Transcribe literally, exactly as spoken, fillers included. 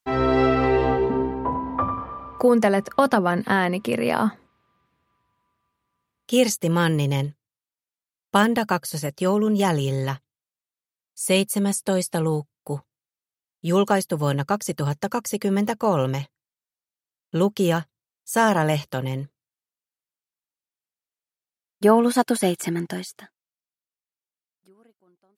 Kuuntelet Otavan äänikirjaa. Kirsti Manninen. Panda kaksoset joulun jäljillä. seitsemästoista luukku. Julkaistu vuonna kaksituhattakaksikymmentäkolme. Lukija Saara Lehtonen. Joulusatu seitsemäntoista.